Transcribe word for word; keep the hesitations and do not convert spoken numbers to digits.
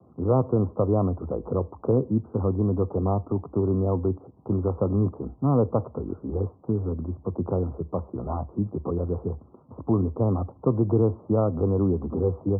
Zatem stawiamy tutaj kropkę i przechodzimy do tematu, który miał być tym zasadniczym. No ale tak to już jest, że gdy spotykają się pasjonaci, gdy pojawia się wspólny temat, to dygresja generuje dygresję,